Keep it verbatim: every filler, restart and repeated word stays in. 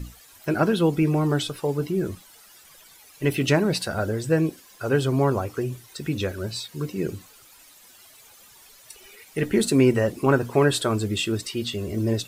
then others will be more merciful with you. And if you're generous to others, then others are more likely to be generous with you. It appears to me that one of the cornerstones of Yeshua's teaching in ministry